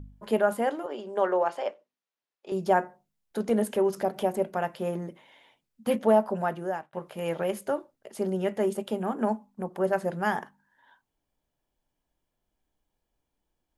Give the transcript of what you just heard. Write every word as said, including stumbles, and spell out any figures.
quiero hacerlo y no lo va a hacer. Y ya tú tienes que buscar qué hacer para que él te pueda como ayudar, porque de resto, si el niño te dice que no, no, no puedes hacer nada.